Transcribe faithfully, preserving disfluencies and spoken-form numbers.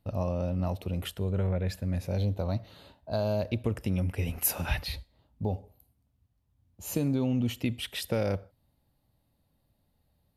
na altura em que estou a gravar esta mensagem, está bem? Uh, e porque tinha um bocadinho de saudades. Bom, sendo um dos tipos que está